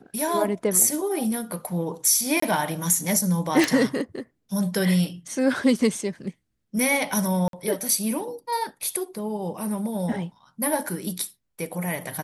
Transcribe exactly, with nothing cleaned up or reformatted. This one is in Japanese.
いや、言われても。すごいなんかこう、知恵がありますね、そのおばあちゃん。本当に。すごいですよね。ね、あの、いや、私いろんな人と、あの、はい。もう、長く生きてこられた